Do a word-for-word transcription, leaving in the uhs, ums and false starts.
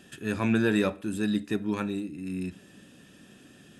e, hamleler yaptı. Özellikle bu hani e,